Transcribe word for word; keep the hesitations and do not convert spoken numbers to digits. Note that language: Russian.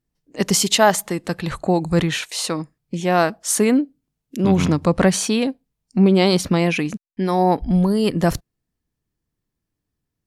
Это сейчас ты так легко говоришь: все, я сын, нужно, угу. попроси, у меня есть моя жизнь. Но мы до